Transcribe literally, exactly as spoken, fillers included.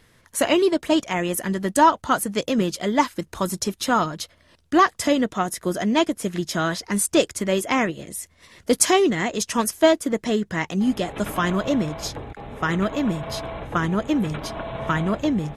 So only the plate areas under the dark parts of the image are left with positive charge. Black toner particles are negatively charged and stick to those areas. The toner is transferred to the paper and you get the final image. Final image, final image, final image.